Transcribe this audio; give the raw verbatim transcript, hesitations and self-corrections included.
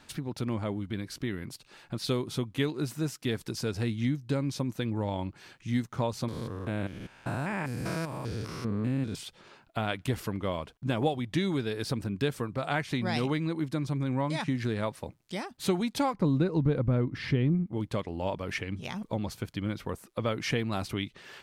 people to know how we've been experienced. And so so guilt is this gift that says, hey, you've done something wrong, you've caused something uh, uh, gift from God. Now, what we do with it is something different, but actually right. knowing that we've done something wrong yeah. is hugely helpful. Yeah. So we talked a little bit about shame. Well, we talked a lot about shame. Yeah. Almost fifty minutes worth about shame last week.